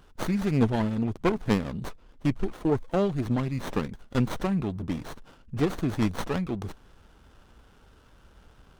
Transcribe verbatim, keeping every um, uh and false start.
Seizing the viand with both hands, he put forth all his mighty strength, and strangled the beast, just as he had strangled the